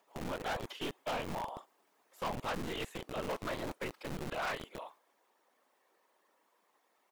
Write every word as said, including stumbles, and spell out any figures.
ผมมานั่งคิดไปหมอสองพันยี่สิบแล้วรถมันยังติดกันอยู่ได้อีกเหรอ